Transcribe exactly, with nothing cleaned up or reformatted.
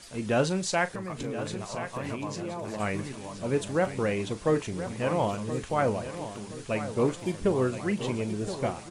A dozen Sacramento dozen a hazy outline of its rep rays approaching them head-on in the twilight, like ghostly pillars reaching into the sky.